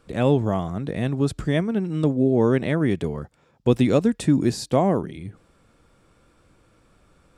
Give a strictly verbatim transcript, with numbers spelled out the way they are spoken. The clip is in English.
Elrond and was preeminent in the war in Eriador, but the other two Istari